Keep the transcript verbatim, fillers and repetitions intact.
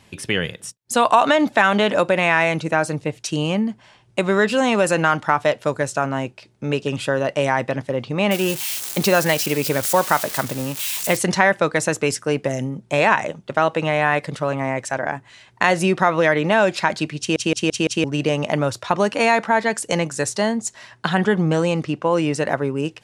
experienced. So Altman founded OpenAI in two thousand fifteen. It originally was a nonprofit focused on like making sure that A I benefited humanity. In two thousand nineteen, it became a for-profit company. And its entire focus has basically been A I, developing A I, controlling A I, et cetera. As you probably already know, ChatGPT is leading and most public A I projects in existence. one hundred million people use it every week.